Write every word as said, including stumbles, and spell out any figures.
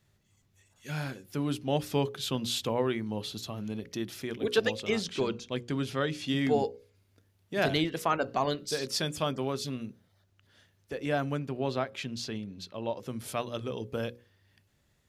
Yeah, there was more focus on story most of the time than it did feel like. Which I think is action. good. Like there was very few. But yeah, they needed to find a balance. At the same time, there wasn't. Yeah, and when there was action scenes, a lot of them felt a little bit